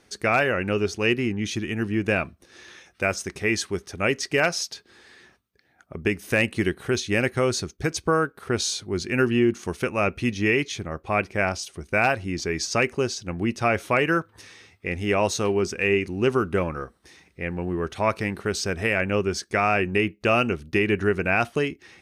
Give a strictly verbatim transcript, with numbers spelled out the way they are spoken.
guy or I know this lady and you should interview them. That's the case with tonight's guest. A big thank you to Chris Yanikos of Pittsburgh. Chris was interviewed for FitLab P G H in our podcast with that. He's a cyclist and a Muay Thai fighter, and he also was a liver donor. And when we were talking, Chris said, hey, I know this guy, Nate Dunn of Data Driven Athlete,